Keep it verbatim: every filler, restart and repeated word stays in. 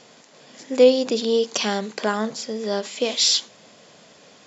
Lady can plant the fish.